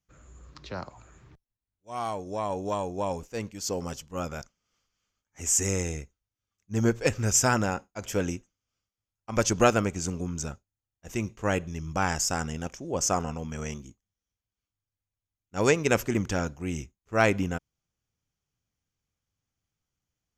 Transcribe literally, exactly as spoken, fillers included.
Ciao. Wow, wow, wow, wow. Thank you so much, brother. I say, nimependa sana actually ambacho brother amekizungumza. I think pride ni mbaya sana, inatuua sana wanaume wengi. Na wengi nafikiri mta agree, pride ina